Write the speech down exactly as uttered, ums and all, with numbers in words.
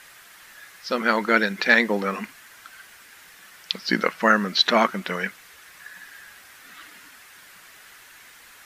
somehow got entangled in them. Let's see, the fireman's talking to him.